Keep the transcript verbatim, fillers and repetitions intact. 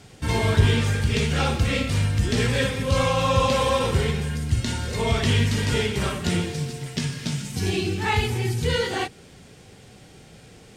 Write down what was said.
Sing praises to the